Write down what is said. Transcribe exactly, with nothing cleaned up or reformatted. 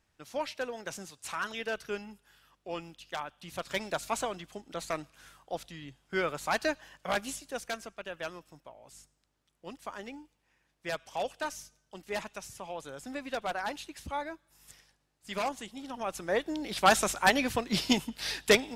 eine Vorstellung, da sind so Zahnräder drin und ja, die verdrängen das Wasser und die pumpen das dann auf die höhere Seite. Aber wie sieht das Ganze bei der Wärmepumpe aus? Und vor allen Dingen, wer braucht das und wer hat das zu Hause? Da sind wir wieder bei der Einstiegsfrage. Sie brauchen sich nicht nochmal zu melden. Ich weiß, dass einige von Ihnen denken,